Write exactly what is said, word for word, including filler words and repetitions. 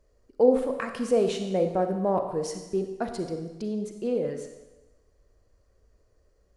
The awful accusation made by the Marquis had been uttered in the Dean's ears.